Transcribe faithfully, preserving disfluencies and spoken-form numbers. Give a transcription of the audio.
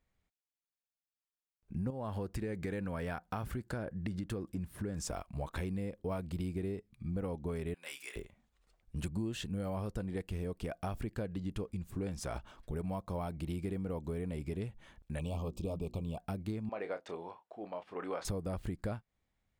No ahotire ngerenwa ya Africa Digital Influencer mwaka-inĩ wa ngiri igĩrĩ mĩrongo ĩrĩ na igĩrĩ. Njugush niwe wahotanire kĩheo kĩa Africa Digital Influencer kũrĩ mwaka wa ngiri igĩrĩ mĩrongo ĩrĩ na igĩrĩ na nĩ ahotire athekania angĩ marĩ gatũ kuma bũrũri wa South Africa,